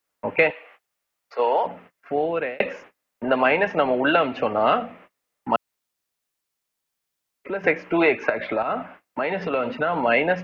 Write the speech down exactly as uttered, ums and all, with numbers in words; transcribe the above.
okay, so four X இந்த minus நம்ம உள்ள அமிச்சோம்னா பிளஸ் எக்ஸ் டூ எக்ஸ் ஆக்சுவலா மைனஸ் உள்ள வந்துச்சுன்னா மைனஸ்